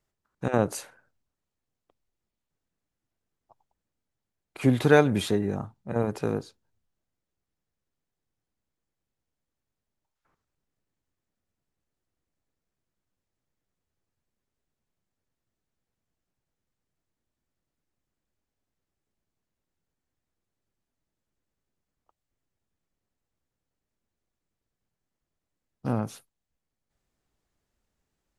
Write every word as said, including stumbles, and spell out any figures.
Evet. Kültürel bir şey ya. Evet, evet. Evet.